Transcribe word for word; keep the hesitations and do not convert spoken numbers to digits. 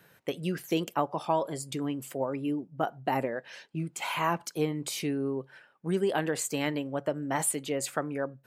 that you think alcohol is doing for you, but better. You tapped into really understanding what the message is from your